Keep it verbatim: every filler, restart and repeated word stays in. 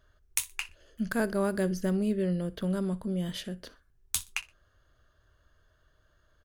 nkaaga wagabizamu ibiri nootunga makumi ashatu.